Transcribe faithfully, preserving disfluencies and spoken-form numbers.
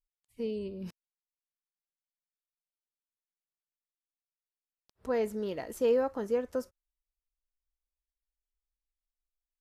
Sí. Pues mira, si he ido a conciertos,